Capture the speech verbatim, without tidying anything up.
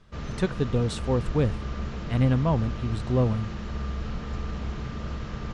He took the dose forthwith, and in a moment he was glowing.